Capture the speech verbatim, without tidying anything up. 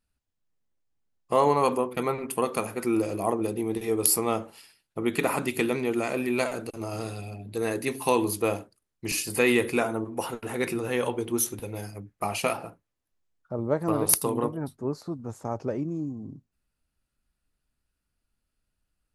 اه، وانا ب- كمان اتفرجت على الحاجات ال- العربي القديمه دي، بس انا قبل كده حد يكلمني لا قال لي لا ده انا ده انا قديم خالص بقى، مش زيك. لا انا بحب الحاجات اللي هي ابيض واسود، انا بعشقها. خلي بالك انا ليا في الابيض فاستغربت. واسود، بس هتلاقيني